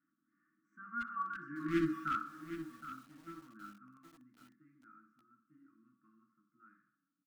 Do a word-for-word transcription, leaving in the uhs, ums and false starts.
Several outlets remain shut, shut, shut, indicating the uncertainty over power supply.